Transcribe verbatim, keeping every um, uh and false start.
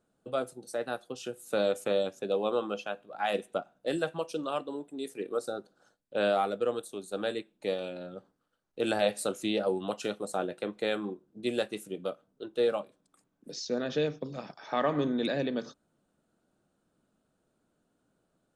بقى انت ساعتها هتخش في في في دوامه مش هتبقى عارف بقى الا في ماتش النهارده ممكن يفرق مثلا آه، على بيراميدز والزمالك آه، ايه اللي هيحصل فيه او الماتش يخلص على كام كام دي اللي هتفرق بقى. انت ايه رايك؟ بس انا شايف والله حرام ان الاهلي ما